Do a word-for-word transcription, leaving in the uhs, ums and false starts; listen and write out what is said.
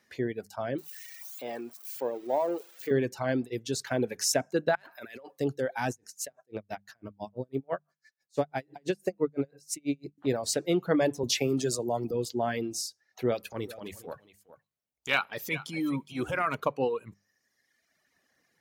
period of time. And for a long period of time, they've just kind of accepted that. And I don't think they're as accepting of that kind of model anymore. So I, I just think we're going to see, you know, some incremental changes along those lines throughout twenty twenty-four. Yeah, I think yeah, you I think you hit on a couple